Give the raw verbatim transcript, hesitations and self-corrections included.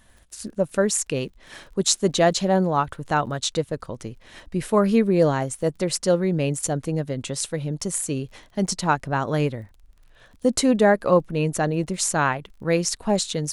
the first gate, which the judge had unlocked without much difficulty, before he realized that there still remained something of interest for him to see and to talk about later. The two dark openings on either side raised questions